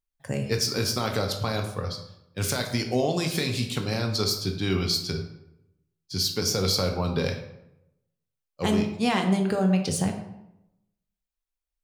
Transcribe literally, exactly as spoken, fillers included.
It's it's not God's plan for us. In fact, the only thing he commands us to do is to to set aside one day a and, week. Yeah, and then go and make disciples.